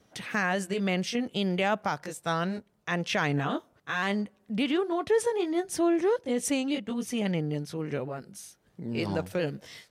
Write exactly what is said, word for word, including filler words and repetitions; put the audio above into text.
has, they mention India, Pakistan and China. And did you notice an Indian soldier? They're saying you do see an Indian soldier once no. in the film.